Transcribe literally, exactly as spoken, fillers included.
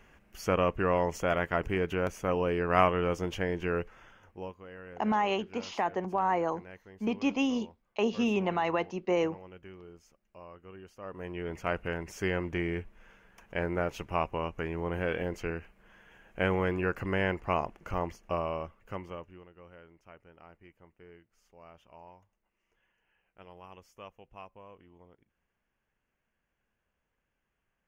set up your own static I P address. That way your router doesn't change your local area. Y mae ei dillad yn wael. Nid iddi ei hun y mae wedi byw. What you want to do is uh, go to your start menu and type in C M D, and that should pop up, and you want to hit enter. And when your command prompt comes uh, comes up, you want to go ahead and type in ipconfig slash all, and a lot of stuff will pop up. You want to